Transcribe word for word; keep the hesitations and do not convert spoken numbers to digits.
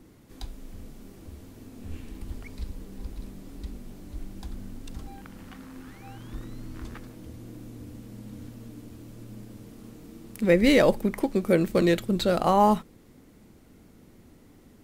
Weil wir ja auch gut gucken können von hier drunter. Ah.